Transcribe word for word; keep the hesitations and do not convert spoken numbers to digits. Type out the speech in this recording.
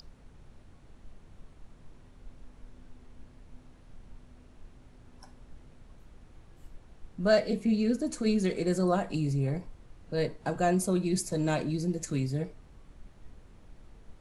But if you use the tweezer, it is a lot easier. But I've gotten so used to not using the tweezer.